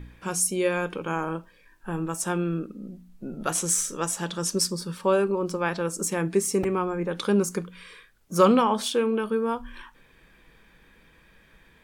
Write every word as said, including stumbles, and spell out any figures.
passiert oder ähm, was haben, was ist, was hat Rassismus für Folgen und so weiter. Das ist ja ein bisschen immer mal wieder drin. Es gibt Sonderausstellungen darüber.